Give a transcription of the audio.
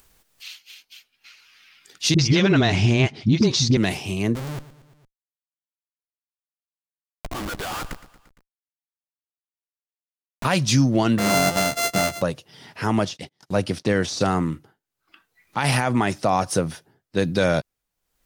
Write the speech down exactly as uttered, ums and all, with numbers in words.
She's giving him a hand. You think she's giving him a hand? On the dock. I do wonder, like, how much, like, if there's some, I have my thoughts of the, the,